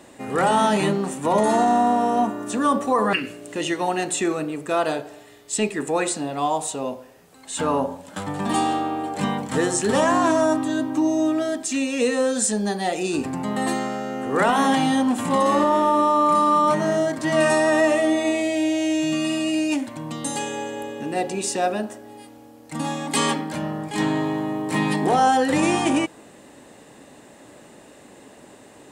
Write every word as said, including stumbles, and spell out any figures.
Ryan Vol. It's a real important one because you're going into and you've got to sync your voice in it also. So there's laughter, pool of tears, and then that E. Crying for the day. And that D seventh. Wally.